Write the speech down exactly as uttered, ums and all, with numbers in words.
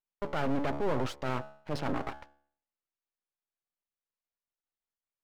jotain mitä puolustaa, he sanovat.